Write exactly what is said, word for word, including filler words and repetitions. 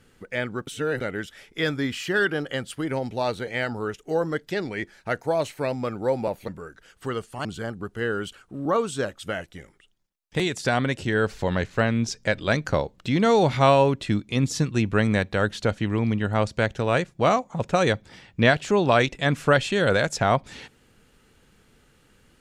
and repair centers in the Sheridan and Sweet Home Plaza Amherst or McKinley across from Monroe Mufflenberg. For the finds and repairs, Rosex Vacuums. Hey, it's Dominic here for my friends at Lenco. Do you know how to instantly bring that dark, stuffy room in your house back to life? Well, I'll tell you. Natural light and fresh air, that's how.